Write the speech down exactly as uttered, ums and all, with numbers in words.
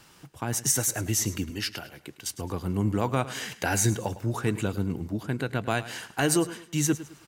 Preis ist das ein bisschen gemischter. Da gibt es Bloggerinnen und Blogger, da sind auch Buchhändlerinnen und Buchhändler dabei. Also diese